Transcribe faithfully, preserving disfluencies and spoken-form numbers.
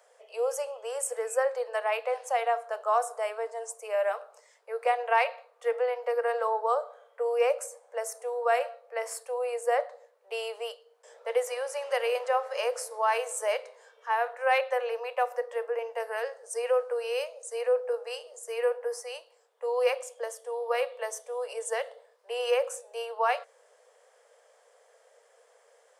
Using these results in the right hand side of the Gauss divergence theorem, you can write triple integral over two x plus two y plus two z dv. That is, using the range of x, y, z, I have to write the limit of the triple integral zero to a, zero to b, zero to c, two x plus two y plus two z dx dy.